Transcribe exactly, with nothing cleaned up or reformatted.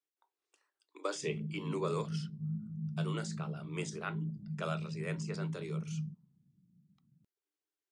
Va ser innovadors en una escala més gran que les residències anteriors.